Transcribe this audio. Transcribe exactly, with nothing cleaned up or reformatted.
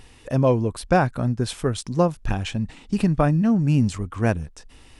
M O looks back on this first love passion. He can by no means regret it.